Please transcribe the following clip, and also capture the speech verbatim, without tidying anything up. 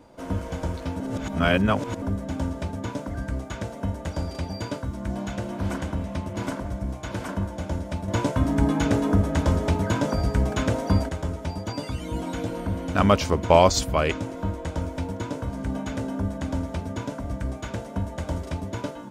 Najednou. Not much of a boss fight.